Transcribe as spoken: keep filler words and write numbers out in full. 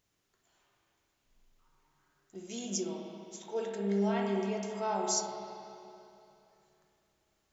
видео сколько милане лет в хаосе